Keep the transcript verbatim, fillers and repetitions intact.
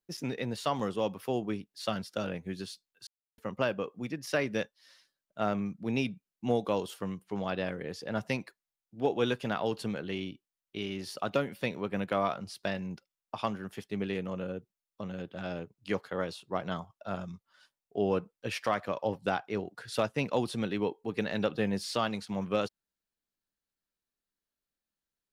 this in the, in the summer as well, before we signed Sterling, who's a different player, but we did say that um, we need more goals from from wide areas. And I think what we're looking at ultimately is, I don't think we're going to go out and spend one hundred fifty million on a on a uh, Gyökeres right now, um, or a striker of that ilk. So I think ultimately what we're going to end up doing is signing someone versatile